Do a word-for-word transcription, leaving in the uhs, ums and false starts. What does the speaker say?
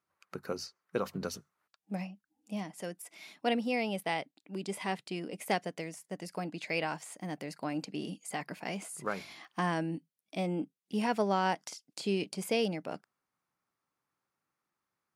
because it often doesn't. Right. Yeah. So it's what I'm hearing is that we just have to accept that there's that there's going to be trade-offs and that there's going to be sacrifice. Right. Um, and you have a lot to, to say in your book.